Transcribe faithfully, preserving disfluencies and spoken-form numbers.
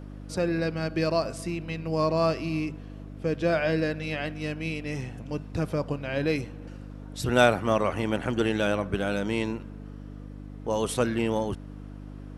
سلم برأسي من ورائي فجعلني عن يمينه متفق عليه. بسم الله الرحمن الرحيم. الحمد لله رب العالمين، وأصلي وأصلي